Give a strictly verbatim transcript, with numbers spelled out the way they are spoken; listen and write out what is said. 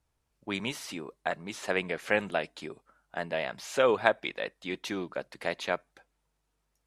We miss you and miss having a friend like you, and I am so happy that you two got to catch up.